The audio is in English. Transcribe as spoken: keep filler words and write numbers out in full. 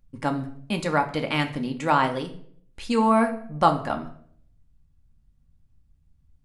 "Bunkum," interrupted Anthony dryly. "Pure bunkum."